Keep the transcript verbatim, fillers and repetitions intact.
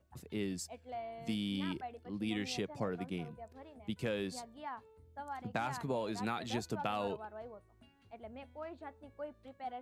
is the leadership part of the game, because basketball is not just about